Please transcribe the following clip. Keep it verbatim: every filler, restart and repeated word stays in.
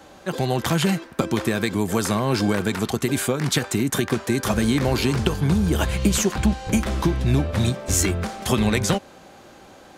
Pendant le trajet, papoter avec vos voisins, jouer avec votre téléphone, chatter, tricoter, travailler, manger, dormir et surtout économiser. Prenons l'exemple.